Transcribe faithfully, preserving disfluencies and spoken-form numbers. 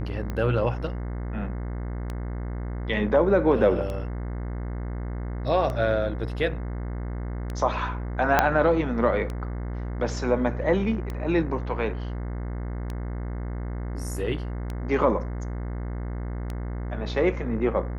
جهات دولة واحدة. مم. يعني دولة جوه دولة. آه, آه, آه الفاتيكان. صح. انا انا رأيي من رأيك، بس لما اتقال لي اتقال لي البرتغال. ازاي؟ دي غلط. انا شايف ان دي غلط.